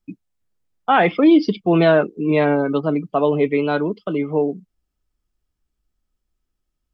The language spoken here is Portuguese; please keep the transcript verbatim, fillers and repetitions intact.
Ah, e foi isso, tipo, minha, minha, meus amigos estavam revendo Naruto, falei, vou